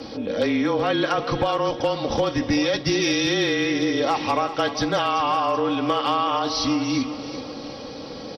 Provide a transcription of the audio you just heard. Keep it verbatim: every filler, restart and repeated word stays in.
أيها الأكبر قم خذ بيدي، أحرقت نار المآسي.